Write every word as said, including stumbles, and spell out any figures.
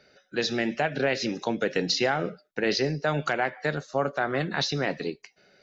L'esmentat règim competencial presenta un caràcter fortament asimètric.